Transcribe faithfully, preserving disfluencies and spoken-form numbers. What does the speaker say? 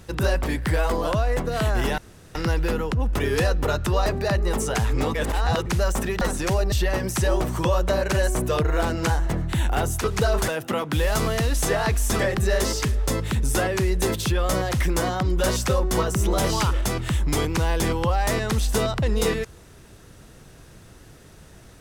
допекала. Ой, да. Я наберу. Привет, братва, пятница. Ну, до встречи. Сегодня общаемся у входа ресторана. А студовые проблемы всяк сходящий. Зови девчонок к нам, да что послаще. Мы наливаем, что не